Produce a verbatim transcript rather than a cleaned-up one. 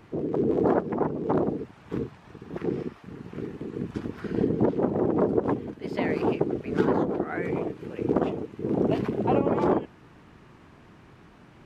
This area here would be nice for drone footage. But I don't know.